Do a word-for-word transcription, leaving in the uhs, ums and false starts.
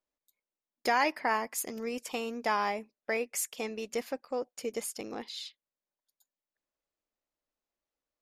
Die cracks in retained die breaks can be difficult to distinguish.